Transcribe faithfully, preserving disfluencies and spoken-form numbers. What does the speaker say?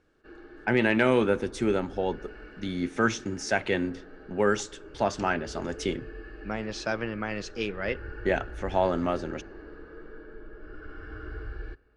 I mean, I know that the two of them hold the first and second worst plus minus on the team. Minus seven and minus eight, right? Yeah, for Hall and Muzzin.